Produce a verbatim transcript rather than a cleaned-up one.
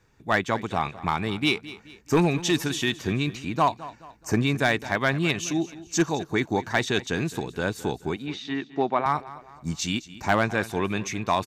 外交部长马内列总统致辞时曾经提到，曾经在台湾念书之后回国开设诊所的索国医师波波拉，以及台湾在所罗门群岛